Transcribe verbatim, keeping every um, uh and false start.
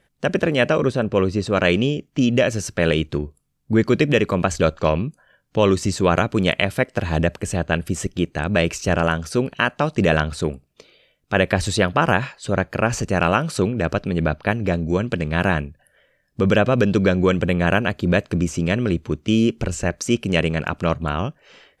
Tapi ternyata urusan polusi suara ini tidak sesepele itu. Gue kutip dari kompas dot com, polusi suara punya efek terhadap kesehatan fisik kita baik secara langsung atau tidak langsung. Pada kasus yang parah, suara keras secara langsung dapat menyebabkan gangguan pendengaran. Beberapa bentuk gangguan pendengaran akibat kebisingan meliputi persepsi kenyaringan abnormal,